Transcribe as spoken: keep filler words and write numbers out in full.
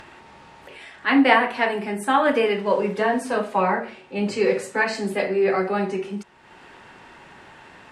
I'm back, having consolidated what we've done so far into expressions that we are going to continue